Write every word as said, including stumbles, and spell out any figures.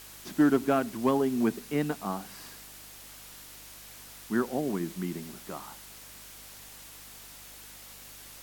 Spirit of God dwelling within us, we're always meeting with God.